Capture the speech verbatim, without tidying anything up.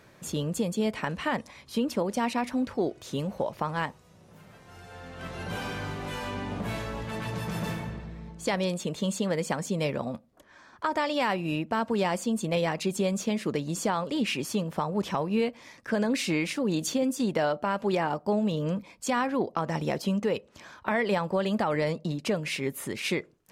行间接谈判，寻求加沙冲突停火方案。下面请听新闻的详细内容。澳大利亚与巴布亚新几内亚之间签署的一项历史性防务条约，可能使数以千计的巴布亚公民加入澳大利亚军队，而两国领导人已证实此事。